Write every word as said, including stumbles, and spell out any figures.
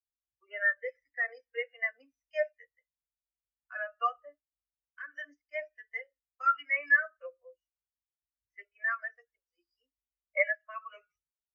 που για να αντέξει κανείς πρέπει να μην σκέφτεται. Αλλά τότε, αν δεν σκέφτεται, πάβει να είναι άνθρωπος. Ξεκινά μέσα στην ψυχή ένας μαύρος